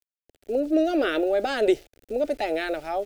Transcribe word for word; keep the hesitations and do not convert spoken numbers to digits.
มึงมึงก็หมามึงไว้บ้านดิมึงก็ไปแต่งงานกับเขา